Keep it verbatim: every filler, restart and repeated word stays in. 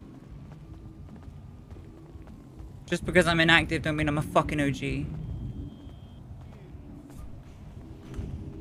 Just because I'm inactive don't mean I'm a fucking O G.